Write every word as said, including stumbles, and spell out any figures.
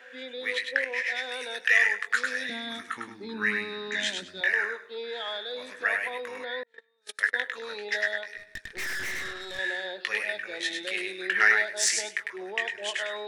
We just couldn't just be cool rain, just down, off a raggedy boat, spectacle and playing noise, game, hide and seek,